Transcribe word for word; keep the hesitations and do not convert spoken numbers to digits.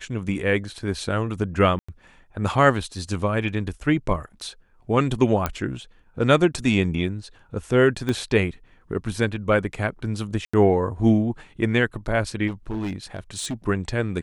of the eggs to the sound of the drum, and the harvest is divided into three parts, one to the watchers, another to the Indians, a third to the state, represented by the captains of the shore, who, in their capacity of police, have to superintend the